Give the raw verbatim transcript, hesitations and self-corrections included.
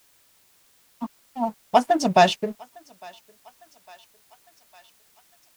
Ja. Was denn zum Beispiel? Was denn zum Beispiel? Was denn zum Beispiel? Was denn zum Beispiel? Was denn zum